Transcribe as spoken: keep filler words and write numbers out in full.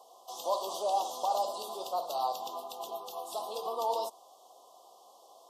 Вот уже в парадигме атак захлебнулась